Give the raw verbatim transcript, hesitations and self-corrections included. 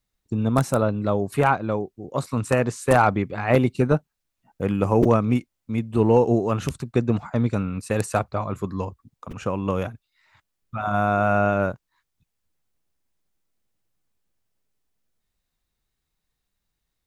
ان مثلا لو في ع- لو اصلا سعر الساعه بيبقى عالي كده، اللي هو مية مية دولار، وانا شفت بجد محامي كان سعر الساعه بتاعه ألف دولار، كان ما شاء الله يعني. ف